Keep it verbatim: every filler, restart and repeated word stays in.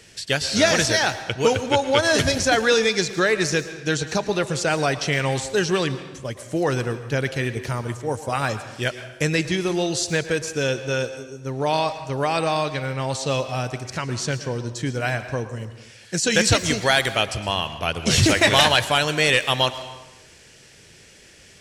Yes? Yes, what is yeah. It? But, but one of the things that I really think is great is that there's a couple different satellite channels. There's really like four that are dedicated to comedy, four or five. Yep. And they do the little snippets, the the the raw the raw dog, and then also uh, I think it's Comedy Central are the two that I have programmed. And so that's you something to, you brag about to Mom, by the way. It's like, Mom, I finally made it. I'm on.